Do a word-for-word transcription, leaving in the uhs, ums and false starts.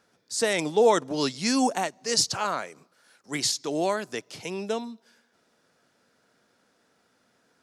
saying, Lord, will you at this time restore the kingdom